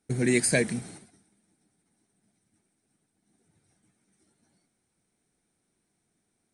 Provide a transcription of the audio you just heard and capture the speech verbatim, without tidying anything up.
Very exciting.